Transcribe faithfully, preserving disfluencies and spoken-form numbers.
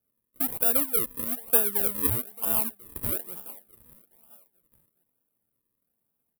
He started listening for radio and